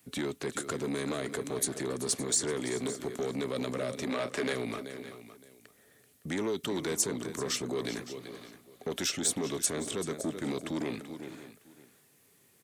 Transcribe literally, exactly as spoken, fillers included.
Dio tek kada me je majka podsjetila da smo je sreli jednog popodneva na vratima Ateneuma. Bilo je to u decembru prošle godine. Otišli smo do centra da kupimo turun.